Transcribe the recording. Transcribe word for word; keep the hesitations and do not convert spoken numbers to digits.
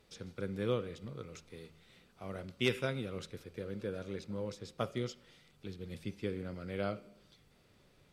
Los emprendedores, ¿no?, de los que ahora empiezan y a los que efectivamente darles nuevos espacios les beneficia de una manera